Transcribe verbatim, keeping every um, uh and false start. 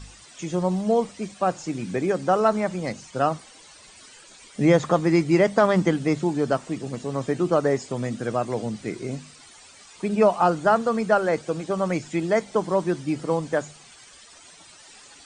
ci sono molti spazi liberi. Io dalla mia finestra riesco a vedere direttamente il Vesuvio da qui, come sono seduto adesso mentre parlo con te. Quindi io, alzandomi dal letto, mi sono messo il letto proprio di fronte a